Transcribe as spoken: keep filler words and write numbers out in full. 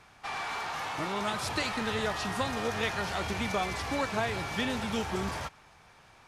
Maar door een uitstekende reactie van de Rob Rekkers uit de rebound scoort hij het winnende doelpunt.